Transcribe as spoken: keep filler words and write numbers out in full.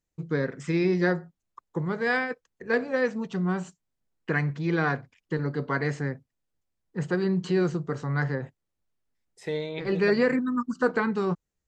Súper, sí, ya, como de, ah, la vida es mucho más tranquila de lo que parece. Está bien chido su personaje. Sí, El de Jerry justamente. no me gusta tanto.